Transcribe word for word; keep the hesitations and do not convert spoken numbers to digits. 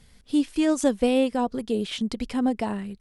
He feels a vague obligation to become a guide,